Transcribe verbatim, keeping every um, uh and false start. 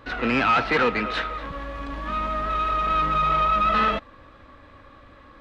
ఆశీర్వదించు.